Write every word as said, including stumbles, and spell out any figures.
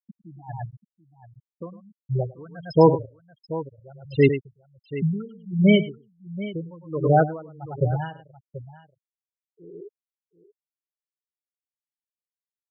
son las buenas obras, sí, no el dinero que hemos logrado almacenar, almacenar, eh,